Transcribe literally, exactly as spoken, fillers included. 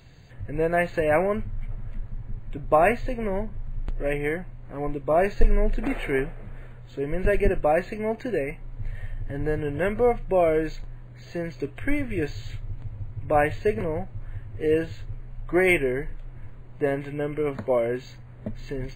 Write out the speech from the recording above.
and then I say I want the buy signal right here. I want the buy signal to be true, so it means I get a buy signal today, and then the number of bars since the previous buy signal is greater than the number of bars since